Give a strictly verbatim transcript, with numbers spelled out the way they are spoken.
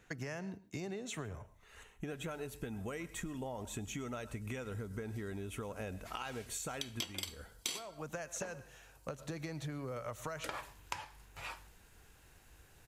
again in Israel. You know, John, it's been way too long since you and I together have been here in Israel, and I'm excited to be here. Well, with that said, let's dig into a, a fresh